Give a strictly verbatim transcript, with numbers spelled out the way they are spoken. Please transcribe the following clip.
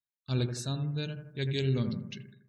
Aleksander Jagiellończyk